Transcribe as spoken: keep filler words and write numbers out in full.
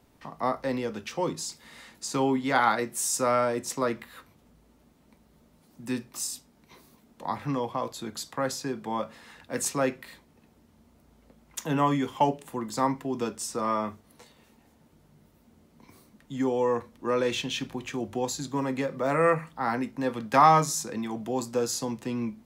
uh, any other choice. So yeah, it's uh, it's like it's, I don't know how to express it, but it's like, you know, you hope, for example, that uh, your relationship with your boss is gonna get better, and it never does, and your boss does something